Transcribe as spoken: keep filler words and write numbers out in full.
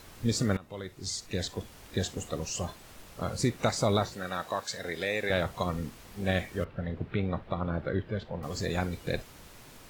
missä mennään poliittisessa keskustelussa. Sitten tässä on läsnä nämä kaksi eri leiriä, jotka on ne, jotka niin kuin pingottaa näitä yhteiskunnallisia jännitteitä.